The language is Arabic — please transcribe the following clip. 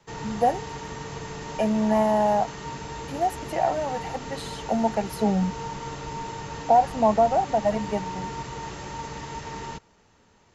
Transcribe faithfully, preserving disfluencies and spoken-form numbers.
جدا ان في ناس كتير قوي ما بتحبش ام كلثوم. تعرف الموضوع ده ده غريب جدا.